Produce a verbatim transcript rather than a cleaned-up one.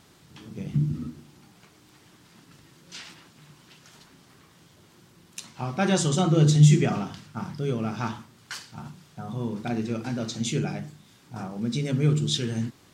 OK， 好，大家手上都有程序表了啊，都有了哈啊，然后大家就按照程序来啊。我们今天没有主持人。